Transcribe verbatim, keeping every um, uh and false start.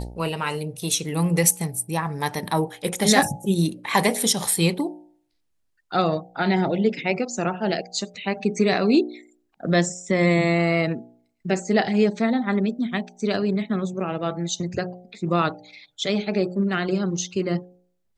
ولا معلمكيش اللونج ديستانس دي عامة، او لا. اكتشفتي حاجات في شخصيته؟ اه انا هقول لك حاجه بصراحه، لا اكتشفت حاجات كتيره قوي. بس آه، بس لا هي فعلا علمتني حاجات كتيره قوي، ان احنا نصبر على بعض، مش نتلكك في بعض، مش اي حاجه يكون عليها مشكله.